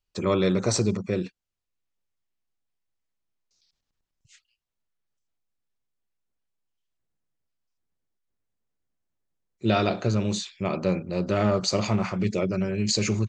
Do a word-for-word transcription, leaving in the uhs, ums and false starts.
اللي هو لا كاسا دي بابيل. لا لا كذا موسم، لا ده ده, ده بصراحة أنا حبيته أوي، ده أنا نفسي أشوفه